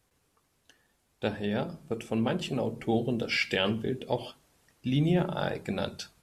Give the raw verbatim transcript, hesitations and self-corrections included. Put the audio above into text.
Daher wird von manchen Autoren das Sternbild auch Lineal genannt.